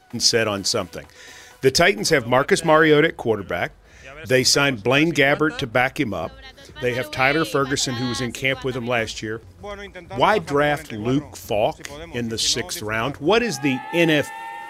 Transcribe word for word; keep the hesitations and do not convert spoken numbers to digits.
set on something. The Titans have Marcus Mariota at quarterback. They signed Blaine Gabbert to back him up. They have Tyler Ferguson, who was in camp with him last year. Why draft Luke Falk in the sixth round? What is the N F